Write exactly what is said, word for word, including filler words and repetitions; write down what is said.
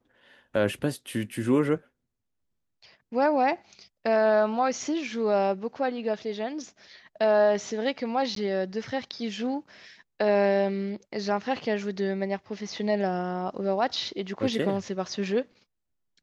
Euh, je sais pas si tu, tu joues au jeu. Ouais, ouais. Euh, moi aussi, je joue euh, beaucoup à League of Legends. Euh, c'est vrai que moi, j'ai euh, deux frères qui jouent. Euh, j'ai un frère qui a joué de manière professionnelle à Overwatch et du coup, j'ai Ok. commencé par ce jeu.